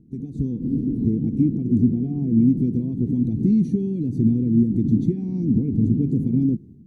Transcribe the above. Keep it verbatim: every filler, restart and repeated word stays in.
En este caso, eh, aquí participará el ministro de Trabajo Juan Castillo, la senadora Lilian Quechichián, bueno, por supuesto Fernando